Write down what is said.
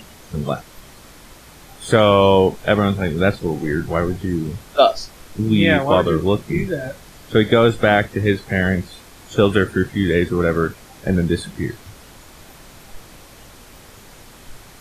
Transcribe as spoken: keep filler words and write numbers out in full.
and left. So everyone's like, that's a little weird. Why would you Us. leave yeah, Father of Loki? Do that? So he goes back to his parents, chills there for a few days or whatever, and then disappears.